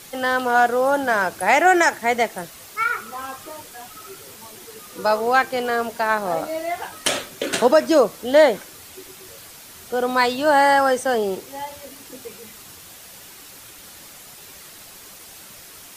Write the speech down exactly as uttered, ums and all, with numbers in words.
नाम है रौनक है। रौनक है देखा बबुआ के नाम का हो हो बज्जो ले तोर माइयो है वैसे ही।